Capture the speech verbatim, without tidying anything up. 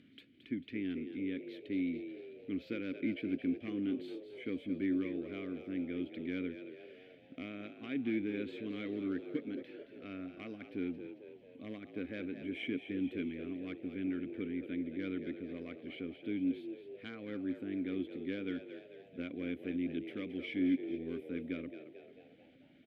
two ten E X T. I'm going to set up each of the components, show some B-roll, how everything goes together. Uh, I do this when I order equipment. Uh, I like to I like to have it just shipped into me. I don't like the vendor to put anything together because I like to show students how everything goes together. That way, if they need to troubleshoot or if they've got a